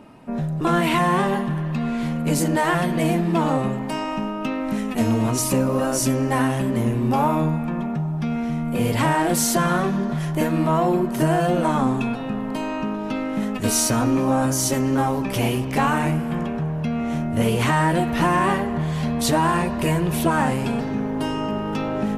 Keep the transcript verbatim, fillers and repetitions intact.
My hat is an animal, and once there was an animal. It had a son that mowed the lawn. The son was an okay guy. They had a pet dragonfly.